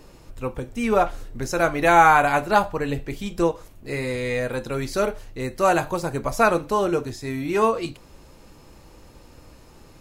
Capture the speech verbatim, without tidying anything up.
retrospectiva, empezar a mirar atrás por el espejito eh, retrovisor, eh, todas las cosas que pasaron, todo lo que se vivió y